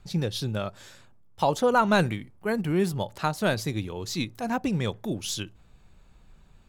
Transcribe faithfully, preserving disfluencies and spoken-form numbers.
幸的是呢，跑车浪漫旅 Gran Turismo 它虽然是一个游戏，但它并没有故事。